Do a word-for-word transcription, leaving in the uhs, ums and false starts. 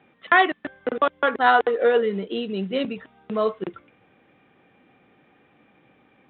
Titus was cloudy early in the evening, then becomes mostly